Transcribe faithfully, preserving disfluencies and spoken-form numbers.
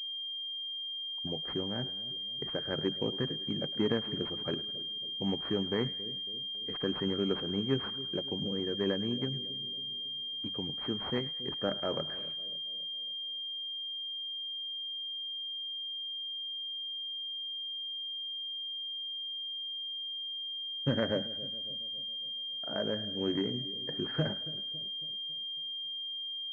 Como opción A está Harry Potter y la Piedra Filosofal. Como opción B está El Señor de los Anillos, La Comodidad del Anillo. Y como opción C está Avatar. Ahora, muy bien.